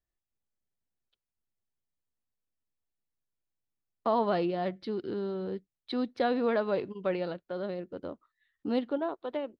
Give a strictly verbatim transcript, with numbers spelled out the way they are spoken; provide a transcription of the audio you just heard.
ओ भाई यार, चू अ, चूचा भी बड़ा ब- बढ़िया लगता था मेरे को तो। मेरे को ना पता है,